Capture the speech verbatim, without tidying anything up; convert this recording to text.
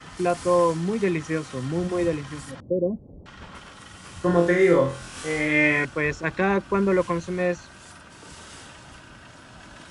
Plato muy delicioso, muy, muy delicioso. Pero, como te digo, eh, pues acá cuando lo consumes